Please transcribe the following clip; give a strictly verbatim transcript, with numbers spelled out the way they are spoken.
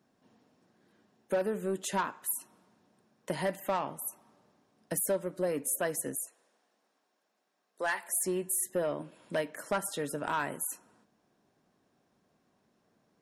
Brother Vu chops. The head falls. A silver blade slices. Black seeds spill like clusters of eyes.